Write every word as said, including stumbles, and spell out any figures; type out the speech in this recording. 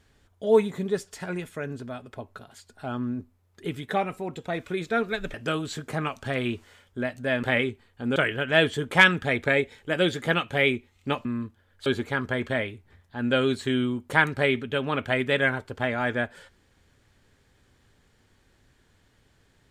Or you can just tell your friends about the podcast. Um, if you can't afford to pay, please don't let them pay. Those who cannot pay, let them pay. And the, sorry, let those who can pay, pay. Let those who cannot pay, not um, those who can pay, pay. And those who can pay but don't want to pay, they don't have to pay either.